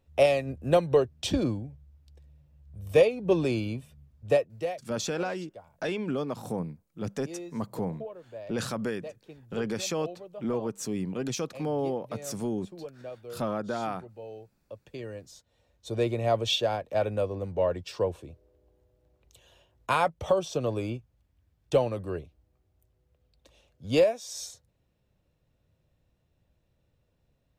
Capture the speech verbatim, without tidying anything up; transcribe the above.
And number two, they believe that Dak והשאלה היא, האם לא נכון לתת מקום, לכבד רגשות לא רצויים, רגשות כמו עצבות, חרדה, so they can have a shot at another Lombardi trophy. I personally don't agree. Yes,